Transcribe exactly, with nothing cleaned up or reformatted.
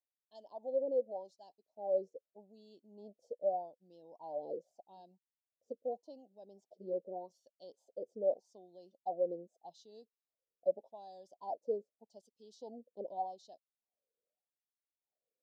And I really want to acknowledge that because we need our male allies. Um, supporting women's career growth, it's it's not solely a women's issue. It requires active participation and allyship.